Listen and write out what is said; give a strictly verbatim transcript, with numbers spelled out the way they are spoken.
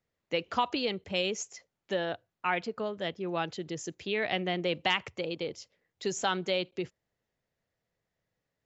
they copy and paste the article that you want to disappear, and then they backdate it to some date before